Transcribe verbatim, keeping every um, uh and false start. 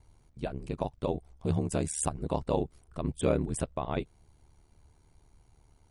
人嘅角度去控制神嘅角度，咁將會失敗。